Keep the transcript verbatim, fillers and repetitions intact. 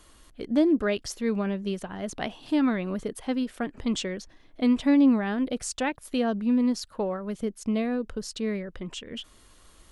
It then breaks through one of these eyes by hammering with its heavy front pincers, and turning round, extracts the albuminous core with its narrow posterior pincers.